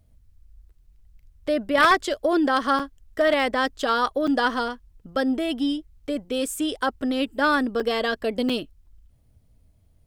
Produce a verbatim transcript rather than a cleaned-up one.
ते ब्याह् च होंदा हा घरै दा चाऽ होंदा हा बंदे गी ते देसी अपने ड्हान बगैरा कड्ढने